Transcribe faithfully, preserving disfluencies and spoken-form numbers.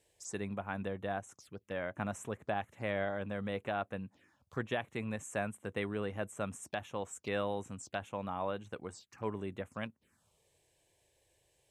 sitting behind their desks with their kind of slick-backed hair and their makeup and projecting this sense that they really had some special skills and special knowledge that was totally different.